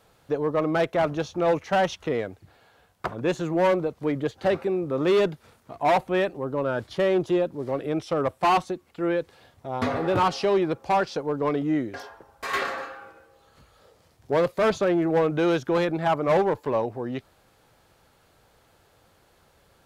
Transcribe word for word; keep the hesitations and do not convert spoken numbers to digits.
that we're going to make out of just an old trash can. And this is one that we've just taken the lid off it. We're going to change it. We're going to insert a faucet through it. Uh, and then I'll show you the parts that we're going to use. Well, the first thing you want to do is go ahead and have an overflow where you